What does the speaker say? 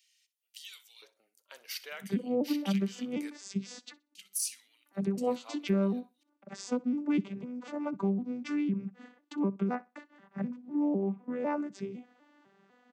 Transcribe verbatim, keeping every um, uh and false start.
Wir wollten eine stärkere I watched Joe, a sudden awakening from a golden dream to a black and raw reality.